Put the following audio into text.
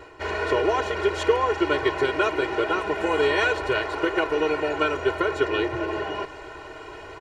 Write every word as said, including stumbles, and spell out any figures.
So Washington scores to make it ten nothing, but not before the Aztecs pick up a little momentum defensively.